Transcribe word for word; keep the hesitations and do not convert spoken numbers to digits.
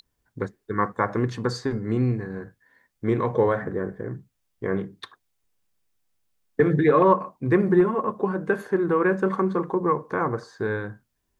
بس ما بتعتمدش بس مين مين اقوى واحد يعني، فاهم يعني. ديمبلي اه ديمبلي اه اقوى هداف في الدوريات الخمسه الكبرى وبتاع، بس